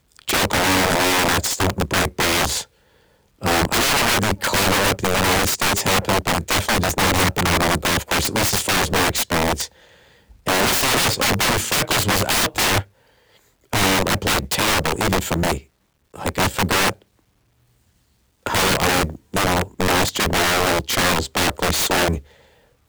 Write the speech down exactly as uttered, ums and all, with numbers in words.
joke around, hey, that's Stump the Bike Boys. Um, I don't know how they carve it up the United States happen, but it definitely does not happen out on the golf course, at least as far as my experience. And I saw this, oh, Billy Freckles was out there. Um, I played terrible, even for me. Like, I forgot how I, you know, mastered my old Charles Barkley swing.